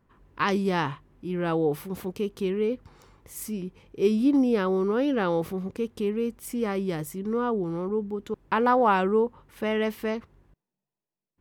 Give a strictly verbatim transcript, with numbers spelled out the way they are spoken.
a ya ìràwọ̀ funfun kékeré sí. Èyí ni àwòrán ìràwọ̀ funfun kékeré tí a yà sínú àwòrán róbótò aláwọ̀ aró fẹ́rẹ́fẹ́.